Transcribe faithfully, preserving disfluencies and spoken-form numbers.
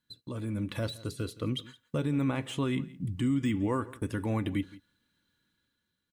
letting them test the systems, letting them actually do the work that they're going to be